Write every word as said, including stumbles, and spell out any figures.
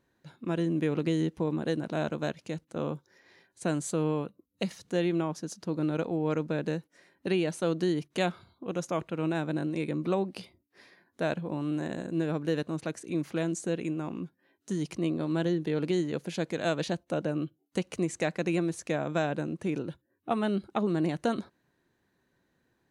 marinbiologi på Marina läroverket. Och sen så efter gymnasiet så tog hon några år och började resa och dyka. Och då startade hon även en egen blogg där hon eh, nu har blivit någon slags influencer inom dykning och marinbiologi och försöker översätta den tekniska akademiska världen till ja, men allmänheten.